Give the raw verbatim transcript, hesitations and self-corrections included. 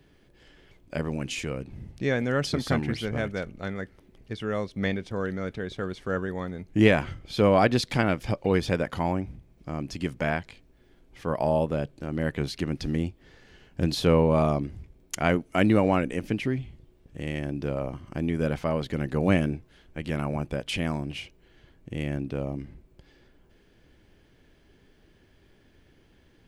everyone should. Yeah, and there are some countries some that have that, like Israel's mandatory military service for everyone. And yeah, so I just kind of always had that calling um, to give back for all that America has given to me. And so um, I I knew I wanted infantry, and uh, I knew that if I was going to go in, again, I want that challenge. And um,